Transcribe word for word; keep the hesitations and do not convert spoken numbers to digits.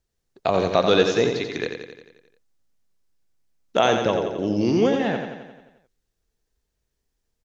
Ela já tá adolescente? cri- Ah, então, o um é.